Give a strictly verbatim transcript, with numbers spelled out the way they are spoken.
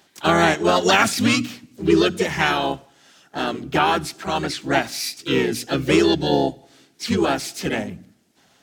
All right, well, last week we looked at how um, God's promised rest is available to us today.